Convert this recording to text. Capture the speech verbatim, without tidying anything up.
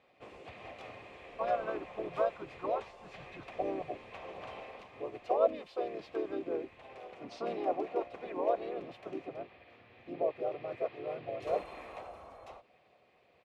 I don't need to pull backwards, guys. This is just horrible. By the time you've seen this D V D and seen how we got to be right here in this predicament, you might be able to make up your own mind, eh?